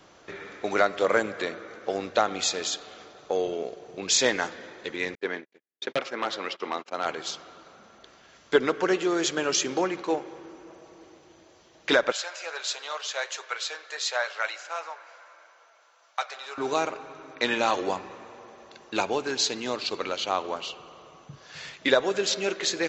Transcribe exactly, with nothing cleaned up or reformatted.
un gran torrente o un Támises o un Sena, evidentemente. Se parece más a nuestro Manzanares. Pero no por ello es menos simbólico que la presencia del Señor se ha hecho presente, se ha realizado, ha tenido lugar en el agua. La voz del Señor sobre las aguas. Y la voz del Señor que se